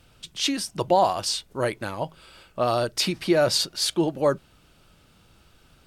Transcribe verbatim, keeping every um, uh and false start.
She's the boss right now. Uh, T P S School Board